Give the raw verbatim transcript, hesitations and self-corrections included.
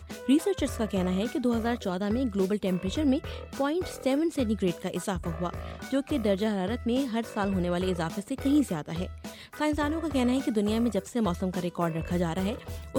Researchers का कहना है कि दो हज़ार चौदह में ग्लोबल टेम्परेचर में पॉइंट सेवन सेंटीग्रेड का इजाफा हुआ, जो कि दर्जा हरारत में हर साल होने वाले इजाफे से कहीं ज्यादा है। साइंसदानों का कहना है कि दुनिया में जब से मौसम का रिकॉर्ड रखा जा रहा है